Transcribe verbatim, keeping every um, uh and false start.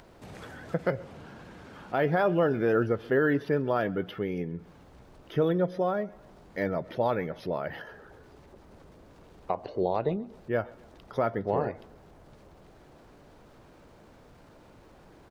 I have learned that there's a very thin line between killing a fly and applauding a fly. Applauding? Yeah, clapping for it. Why?